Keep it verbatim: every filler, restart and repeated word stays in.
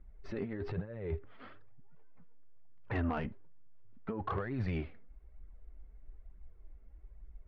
sit here today and like go crazy